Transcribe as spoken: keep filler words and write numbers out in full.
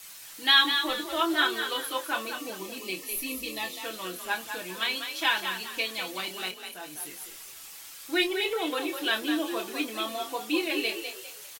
Nam kod tho nam loso kama iluongo ni Lake Simbi National Sanctuary ma ichano gi Kenya Wildlife Services. Winy miluongo ni flamingo kod winy mamoko biro e Lake